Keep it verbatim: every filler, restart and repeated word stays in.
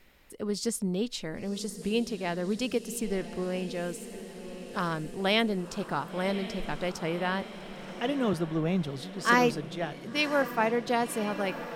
It was just nature, and it was just being together. We did get to see the Blue Angels um, land and take off, land and take off. Did I tell you that? I didn't know it was the Blue Angels. You just said I, it was a jet. They were fighter jets. They had like